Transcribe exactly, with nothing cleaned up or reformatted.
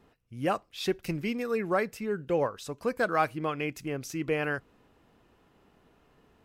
Yep, shipped conveniently right to your door. So click that Rocky Mountain A T V M C banner.